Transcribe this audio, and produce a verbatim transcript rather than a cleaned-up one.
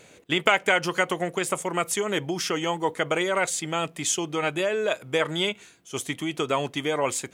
L'Impact ha giocato con questa formazione: Bush, Oyongo, Cabrera, Simanti, Sodonadel, Bernier, sostituito da Ontivero al settanta